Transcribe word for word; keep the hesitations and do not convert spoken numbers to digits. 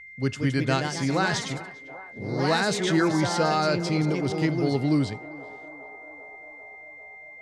which, which we did, we did not, not see last year. Last year, we saw a team that was capable of losing.